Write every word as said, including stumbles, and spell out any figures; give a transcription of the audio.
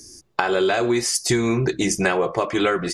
Al-Alawi's tomb is now a popular